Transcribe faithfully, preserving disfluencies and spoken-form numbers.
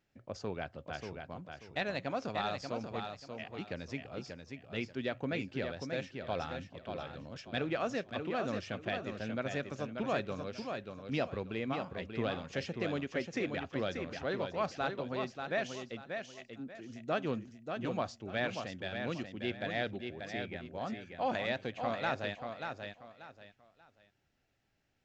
a szolgáltatásokban. Erre nekem az a válaszom, hogy igen, ez igaz, de itt ugye akkor megint ki a vesztes, talán a tulajdonos. Mert ugye azért a tulajdonos sem feltétlenül, mert azért az a tulajdonos, mi a probléma egy tulajdonos esetén, mondjuk egy cé bé á tulajdonos vagyok, akkor azt látom, hogy egy nagyon nyomasztó versenyben, mondjuk úgy éppen elbukó cégem van, ahelyett, hogyha Lázár